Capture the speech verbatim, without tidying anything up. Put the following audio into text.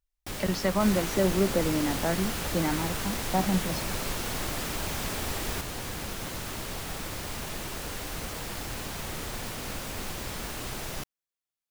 El segon del seu grup eliminatori, Dinamarca, va reemplaçar.